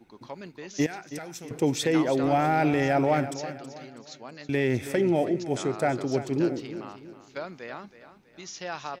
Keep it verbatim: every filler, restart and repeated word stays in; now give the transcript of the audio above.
Ia tau so tau sei aua le aloan le whaingo upo se o tātou watu nu.